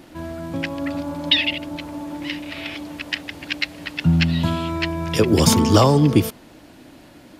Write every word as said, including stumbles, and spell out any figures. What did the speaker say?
It wasn't long before